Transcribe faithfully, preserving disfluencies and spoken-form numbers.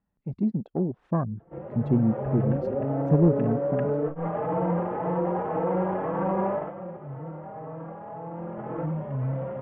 "It isn't all fun," continued Prudence, "to live like that."